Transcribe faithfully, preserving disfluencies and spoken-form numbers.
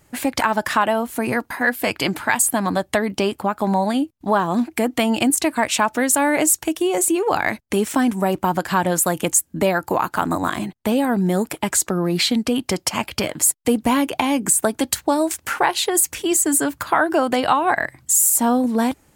Perfect avocado for your perfect impress them on the third date guacamole? Well, good thing Instacart shoppers are as picky as you are. They find ripe avocados like it's their guac on the line. They are milk expiration date detectives. They bag eggs like the twelve precious pieces of cargo they are. So let